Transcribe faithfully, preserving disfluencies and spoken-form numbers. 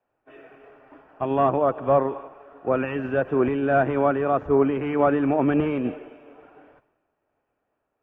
الله أكبر. والعزة لله ولرسوله وللمؤمنين.